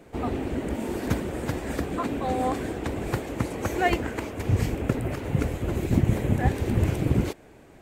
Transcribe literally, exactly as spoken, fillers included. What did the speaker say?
Uh-oh. It's like